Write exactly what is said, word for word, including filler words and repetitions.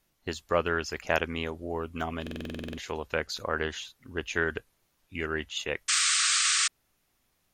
His brother is Academy Award-nominated special effects artist Richard Yuricek.